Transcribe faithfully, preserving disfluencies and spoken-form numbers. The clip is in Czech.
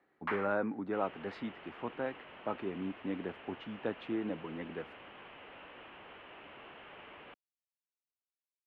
Mobilem udělat desítky fotek, pak je mít někde v počítači nebo někde v